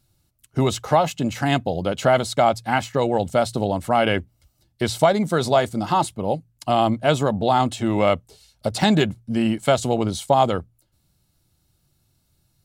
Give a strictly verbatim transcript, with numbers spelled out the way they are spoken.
who was crushed and trampled at Travis Scott's Astroworld Festival on Friday, is fighting for his life in the hospital. Um, Ezra Blount, who uh, attended the festival with his father,